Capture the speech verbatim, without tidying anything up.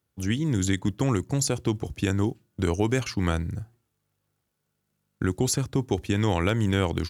Aujourd'hui, nous écoutons le concerto pour piano de Robert Schumann. Le concerto pour piano en la mineur de